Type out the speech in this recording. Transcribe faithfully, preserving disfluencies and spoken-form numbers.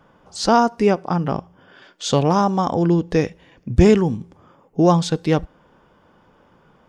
Setiap Anda selama ulu te belum uang setiap